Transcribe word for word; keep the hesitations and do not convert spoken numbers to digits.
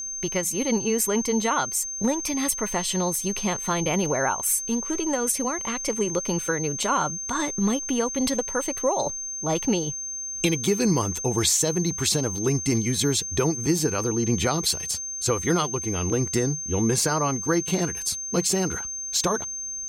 Because you didn't use LinkedIn Jobs. LinkedIn has professionals you can't find anywhere else, including those who aren't actively looking for a new job, but might be open to the perfect role, like me. In a given month, over seventy percent of LinkedIn users don't visit other leading job sites. So if you're not looking on LinkedIn, you'll miss out on great candidates, like Sandra. Start